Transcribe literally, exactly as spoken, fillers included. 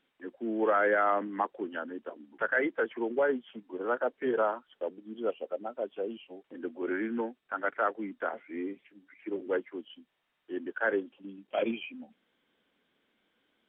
nekuuraya makonye anoita muno. Takaita chirongwa ichi gore rakapera zvikabudirira zvakanaka chaizvo, ende gore rino tanga taakuitazve chirongwa ichochi, ende currently pari zvino